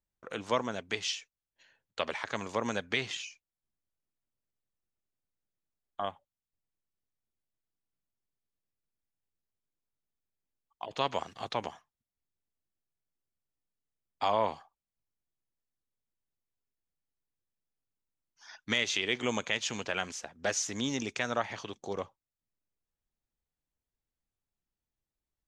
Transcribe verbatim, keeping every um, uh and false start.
الفار ما نبهش. طب الحكم الفار ما نبهش. اه. اه طبعا، اه طبعا. اه. ماشي، رجله ما كانتش متلامسه، بس مين اللي كان راح ياخد الكوره؟